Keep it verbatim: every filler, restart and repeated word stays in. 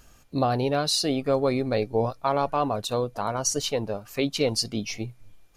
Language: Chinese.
马尼拉是一个位于美国阿拉巴马州达拉斯县的非建制地区。